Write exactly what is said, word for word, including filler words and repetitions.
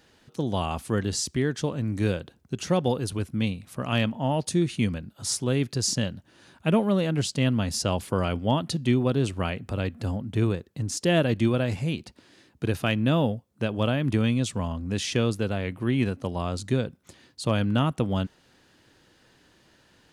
the law, for it is spiritual and good. The trouble is with me, for I am all too human, a slave to sin. I don't really understand myself, for I want to do what is right, but I don't do it. Instead, I do what I hate. But if I know that what I am doing is wrong, this shows that I agree that the law is good. So I am not the one